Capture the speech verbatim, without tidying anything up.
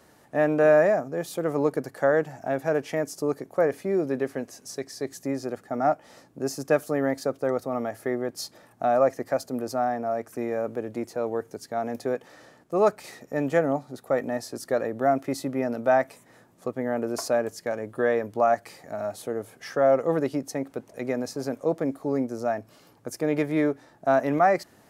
And uh, yeah, there's sort of a look at the card. I've had a chance to look at quite a few of the different six sixties that have come out. This is definitely ranks up there with one of my favorites. Uh, I like the custom design. I like the uh, bit of detail work that's gone into it. The look in general is quite nice. It's got a brown P C B on the back. Flipping around to this side, it's got a gray and black uh, sort of shroud over the heatsink, but again, this is an open cooling design. It's going to give you, uh, in my experience,